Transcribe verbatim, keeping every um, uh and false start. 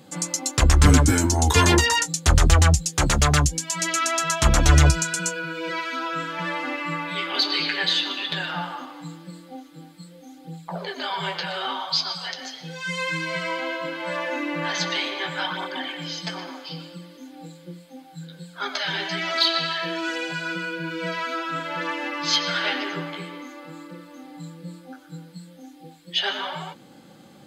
Bébé mon corps. Livre spéculation du dehors. Dedans et dehors en sympathie. Aspect inapparent de l'existence. Intérêt émotionnel. Si près de l'oubli. J'avance.